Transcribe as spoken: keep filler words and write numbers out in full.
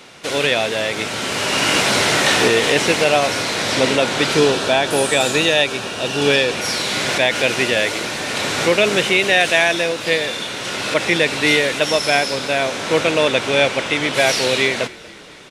और आ जाएगी। तो इस तरह मतलब पिछू पैक होके आती जाएगी, अगूए पैक करती जाएगी। टोटल मशीन है टायल है, उत्थे पट्टी लगती है, डब्बा पैक होता है, टोटल वो लगे हुआ, पट्टी भी पैक हो रही है।